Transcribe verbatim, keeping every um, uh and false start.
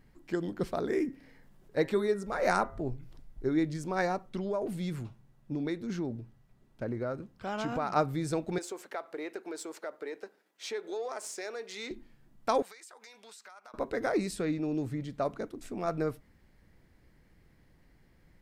que eu nunca falei, é que eu ia desmaiar, pô. Eu ia desmaiar true ao vivo, no meio do jogo, tá ligado? Caralho. Tipo, a, a visão começou a ficar preta, começou a ficar preta. Chegou a cena de, talvez se alguém buscar, dá pra pegar isso aí no, no vídeo e tal, porque é tudo filmado, né?